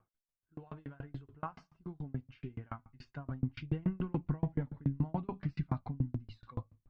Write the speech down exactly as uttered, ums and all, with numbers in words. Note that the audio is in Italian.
Lo aveva reso plastico come cera e stava incidendolo proprio a quel modo che si fa con un disco.